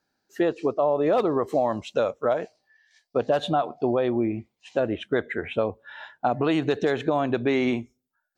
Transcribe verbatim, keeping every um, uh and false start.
fits with all the other Reformed stuff, right? But that's not the way we study Scripture. So I believe that there's going to be